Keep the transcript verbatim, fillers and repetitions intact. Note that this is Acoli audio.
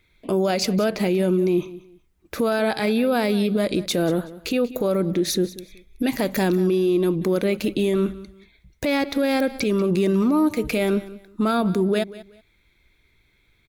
Owac bot ayom ni, twara ayua yiba I coro ki ukworo ducu me kaka mino bute ki in. Pe atwero timo gin mo keken ma obi wek